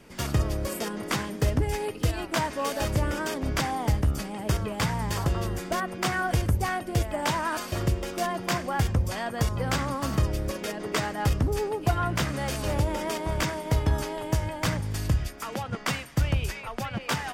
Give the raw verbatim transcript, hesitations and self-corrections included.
Sometimes they make me cry for the time past, yeah, yeah. But now it's time to stop. Cry for what the weather's done. Yeah, we gotta move on to next day. I wanna be free, I wanna fly